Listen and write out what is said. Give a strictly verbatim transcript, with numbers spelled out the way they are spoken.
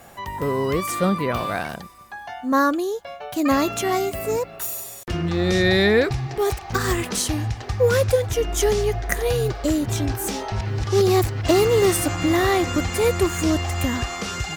Oh, it's funky, all right. Mommy, can I try a sip? Nope. But Archer, why don't you join your crane agency? We have endless supply potato vodka.